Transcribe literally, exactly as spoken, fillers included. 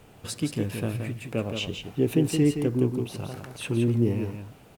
qui a fait un futur supermarché. J'ai fait une série de tableaux comme ça, sur le linéaire.